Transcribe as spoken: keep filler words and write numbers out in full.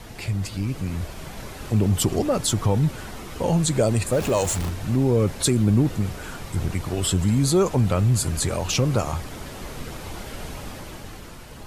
kennt jeden. Und um zur Oma zu kommen, brauchen Sie gar nicht weit laufen. Nur zehn Minuten über die große Wiese und dann sind Sie auch schon da.